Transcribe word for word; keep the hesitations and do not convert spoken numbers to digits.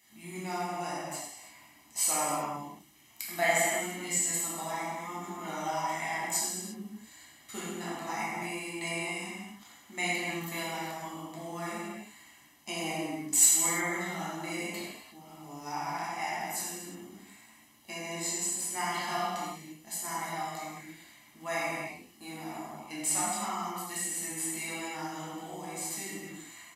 you know what? So basically, it's just a black woman with a lot of attitude, putting a black man there, making him feel like a little boy, and swearing her neck with a lot of attitude. And it's just, it's not healthy. It's not a healthy way, you know. And sometimes this is instilled in our little boys too.